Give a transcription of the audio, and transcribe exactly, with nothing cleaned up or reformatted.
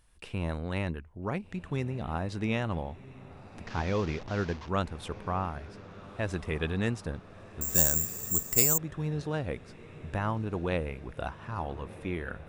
can landed right between the eyes of the animal. The coyote uttered a grunt of surprise, hesitated an instant, then, with tail between his legs, bounded away with a howl of fear.